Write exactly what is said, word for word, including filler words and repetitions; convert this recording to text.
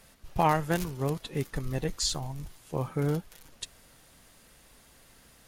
Parvin wrote a comedic song for her